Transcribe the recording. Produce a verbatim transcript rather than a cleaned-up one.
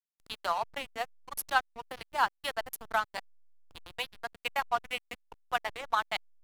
இந்த operator two star ஹோட்டலுக்கு அதிக விலை சொல்றாங்க. இனிமே இவங்க கிட்ட ஹாலிடே ட்ரிப் புக் பண்ணவே மாட்டேன்.